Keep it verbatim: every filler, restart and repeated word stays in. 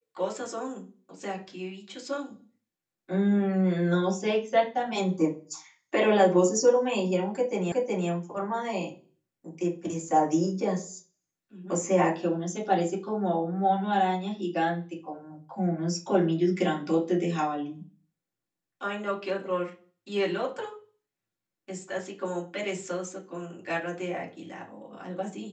cosas son? O sea, ¿qué bichos son? Mm, no sé exactamente, pero las voces solo me dijeron que tenían, que tenían forma de, de pesadillas. O Ujú. sea, que uno se parece como a un mono araña gigante, con, con unos colmillos grandotes de jabalí. Ay, no, qué horror. ¿Y el otro? Es así como un perezoso con garras de águila o algo así.